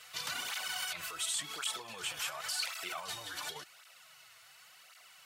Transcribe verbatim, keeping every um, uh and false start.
And for super slow motion shots, the Osmo Record.